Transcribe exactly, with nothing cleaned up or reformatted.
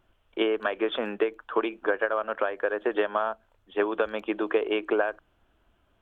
એ migration intake થોડી ઘટાડવાનો try કરે છે, જેમાં જેવું તમે કીધું કે એક લાખ